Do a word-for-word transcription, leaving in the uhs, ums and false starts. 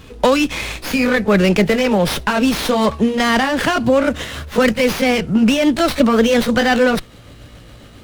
Hoy sí recuerden que tenemos aviso naranja por fuertes eh, vientos que podrían superar los